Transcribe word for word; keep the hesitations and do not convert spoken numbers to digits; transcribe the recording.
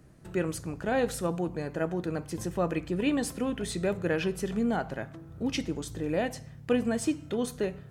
В Пермском крае в свободное от работы на птицефабрике время строит у себя в гараже терминатора. Учит его стрелять, произносить тосты,